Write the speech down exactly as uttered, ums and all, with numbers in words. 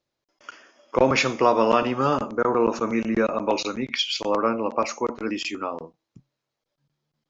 Com eixamplava l'ànima veure la família amb els amics celebrant la Pasqua tradicional.